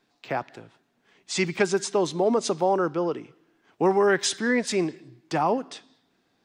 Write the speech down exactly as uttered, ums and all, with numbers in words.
captive. See, because it's those moments of vulnerability where we're experiencing doubt